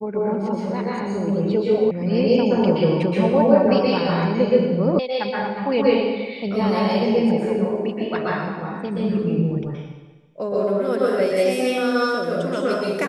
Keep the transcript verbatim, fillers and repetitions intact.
Cô đó sống lại xong rồi đi chiêu mộ đấy, xong rồi, kiểu, trường Hogwarts nó bị là thế lực khủng bố khám phá quyền ấy, thành ra là cái viên phủ nó bị u ám, xem nó bị mù mù. Ồ, đúng rồi, đợt đấy xem, ơ, kiểu, nói chung là mình cũng cảm